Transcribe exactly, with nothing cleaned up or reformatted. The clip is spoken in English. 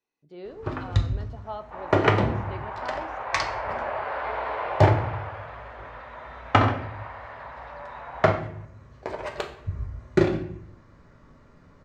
do. Uh, mental health was stigmatized.